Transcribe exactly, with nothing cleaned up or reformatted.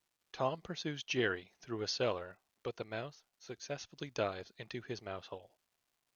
Tom pursues Jerry through a cellar, but the mouse successfully dives into his mousehole.